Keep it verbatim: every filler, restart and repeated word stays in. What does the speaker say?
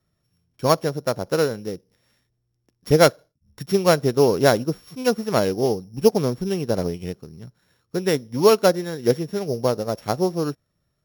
종합대학 썼다가 다 떨어졌는데 제가 그 친구한테도 야 이거 신경 쓰지 말고 무조건 넌 수능이다라고 얘기를 했거든요. 근데 유월까지는 열심히 수능 공부하다가 자소서를